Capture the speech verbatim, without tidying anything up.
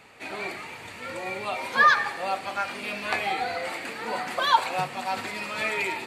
Tuh, bawa, bawa apa kakinya main. Tuh, bawa apa kakinya main.